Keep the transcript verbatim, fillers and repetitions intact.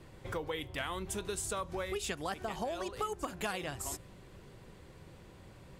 make a way down to the subway. We should let the Holy Boopa guide us.